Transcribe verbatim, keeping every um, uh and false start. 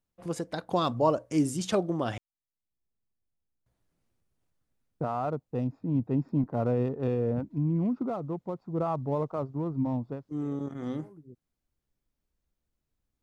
que você tá com a bola, existe alguma Cara, tem sim, tem sim, cara. É, é, nenhum jogador pode segurar a bola com as duas mãos. É só o Uhum. goleiro.